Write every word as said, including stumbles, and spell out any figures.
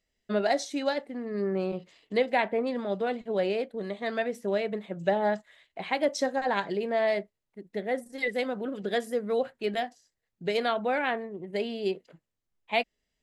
ما بقاش في وقت ان نرجع تاني لموضوع الهوايات، وان احنا نمارس هواية بنحبها، حاجة تشغل عقلنا، ت- تغذي زي ما بيقولوا، بتغذي الروح كده. بقينا عبارة عن زي حاجة